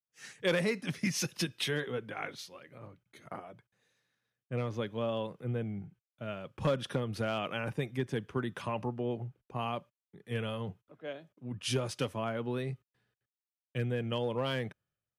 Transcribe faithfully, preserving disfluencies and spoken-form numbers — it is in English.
And I hate to be such a jerk, but I was like, oh God. And I was like, well, and then uh, Pudge comes out and I think gets a pretty comparable pop, you know, okay, justifiably. And then Nolan Ryan